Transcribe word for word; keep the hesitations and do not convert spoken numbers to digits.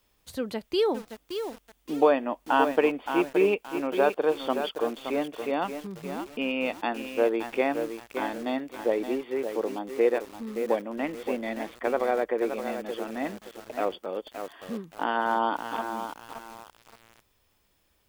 Subjectiu? Bueno, en principi nosaltres som Consciència i ens dediquem a nens d'Eivissa i Formentera. Bueno, nens i nenes, cada vegada que digui nenes o nens, els dos.